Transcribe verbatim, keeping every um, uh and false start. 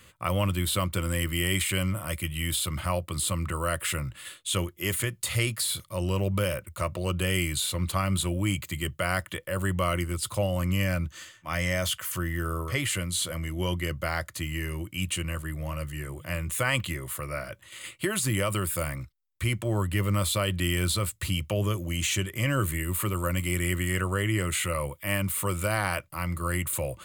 I want to do something in aviation. I could use some help and some direction. So if it takes a little bit, a couple of days, sometimes a week to get back to everybody that's calling in, I ask for your patience and we will get back to you, each and every one of you. And thank you for that. Here's the other thing. People were giving us ideas of people that we should interview for the Renegade Aviator radio show. And for that, I'm grateful.